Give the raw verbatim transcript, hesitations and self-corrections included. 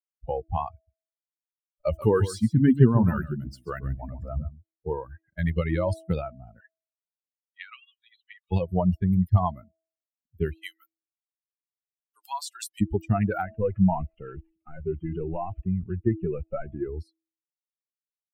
Pol Pot. Of course, you can make your own arguments for any one of them, or anybody else for that matter. Yet all of these people have one thing in common. They're human. Preposterous people trying to act like monsters, either due to lofty, ridiculous ideals,